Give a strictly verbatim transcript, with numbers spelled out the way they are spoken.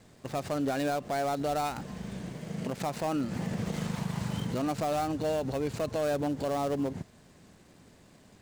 प्रशासन जाना पाइबा द्वारा प्रशासन जनसाधारण को भविष्य एवं कोरोना